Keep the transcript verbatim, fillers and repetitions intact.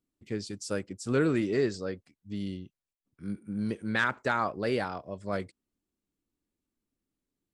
because it's like, it's literally is like the m- mapped out layout of like